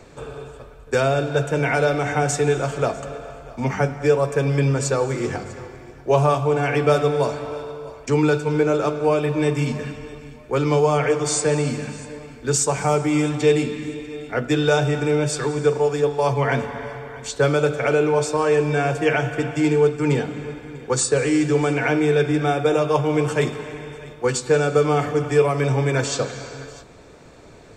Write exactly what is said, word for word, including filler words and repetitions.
دالة على محاسن الأخلاق محذرة من مساوئها. وها هنا عباد الله جملة من الأقوال الندية والمواعظ السنية للصحابي الجليل عبد الله بن مسعود رضي الله عنه، اشتملت على الوصايا النافعة في الدين والدنيا. والسعيد من عمل بما بلغه من خير واجتنب ما حذر منه من الشر.